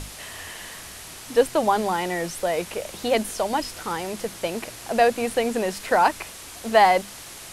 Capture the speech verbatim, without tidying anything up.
Just the one-liners, like, he had so much time to think about these things in his truck that